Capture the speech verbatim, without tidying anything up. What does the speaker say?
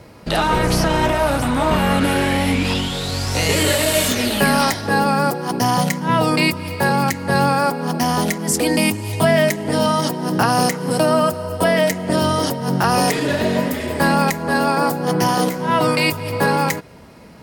Dark side of the morning, it laid me